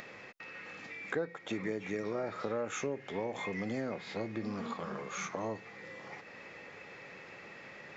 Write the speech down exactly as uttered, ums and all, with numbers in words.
Как у тебя дела? Хорошо, плохо? Мне особенно хорошо.